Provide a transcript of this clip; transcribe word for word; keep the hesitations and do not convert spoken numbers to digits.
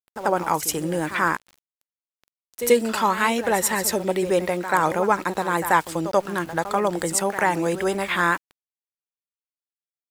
ตะวันออกเฉียงเหนือค่ะจึงขอให้ประชาชนบริเวณดังกล่าวระวังอันตรายจากฝนตกหนักและก็ลมกันโชกแรงไว้ด้วยนะคะ